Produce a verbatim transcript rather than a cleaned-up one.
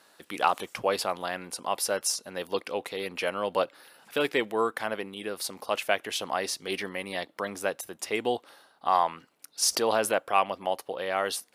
They've beat Optic twice on land in some upsets, and they've looked okay in general, but I feel like they were kind of in need of some clutch factor, some ice. Major Maniac brings that to the table. Um, still has that problem with multiple A Rs.